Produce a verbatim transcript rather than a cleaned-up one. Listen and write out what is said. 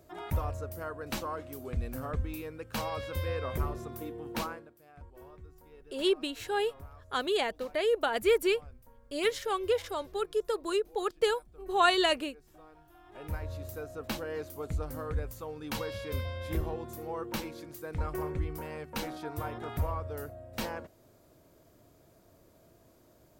Thoughts of parents arguing and her being the cause of it, or how some people find a path while others get এই বিষয়ে আমি এতটাই বাজে যে এর সঙ্গে সম্পর্কিত বই পড়তেও ভয় লাগে। At night she says her prayers, but to her that's only wishing. She holds more patience than a hungry man fishing, like her father.